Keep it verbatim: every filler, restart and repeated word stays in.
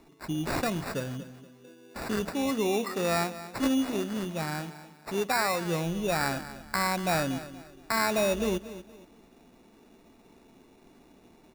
其圣贤，使出如何，今日亦然，直到永远。阿们。阿肋路